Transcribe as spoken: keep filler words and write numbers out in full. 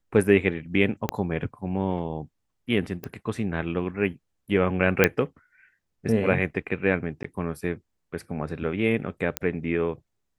pues de digerir bien o comer como bien. Siento que cocinarlo re- lleva un gran reto. Es para Sí, gente que realmente conoce pues cómo hacerlo bien o que ha aprendido